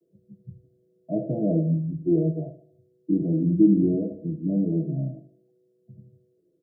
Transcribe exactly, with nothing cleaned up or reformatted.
À son avis, du poète, et dans une demi-heure, il vient me rejoindre.